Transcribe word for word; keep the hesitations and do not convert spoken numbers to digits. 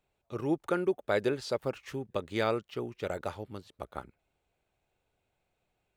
روپ کنڈُک پیدل سفر چھُ بگیال چٮ۪و چراگاہَو منٛز پکان۔